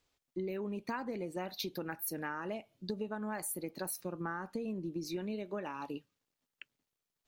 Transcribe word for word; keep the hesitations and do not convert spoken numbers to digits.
Le unità dell'Esercito Nazionale dovevano essere trasformate in divisioni regolari.